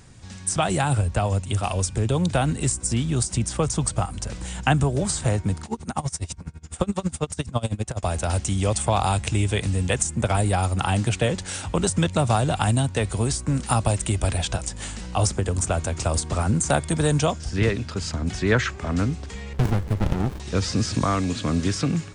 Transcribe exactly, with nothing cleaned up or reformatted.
Zwei Jahre dauert ihre Ausbildung, dann ist sie Justizvollzugsbeamte. Ein Berufsfeld mit guten Aussichten. fünfundvierzig neue Mitarbeiter hat die J V A Kleve in den letzten drei Jahren eingestellt und ist mittlerweile einer der größten Arbeitgeber der Stadt. Ausbildungsleiter Klaus Brandt sagt über den Job: Sehr interessant, sehr spannend. Erstens mal muss man wissen,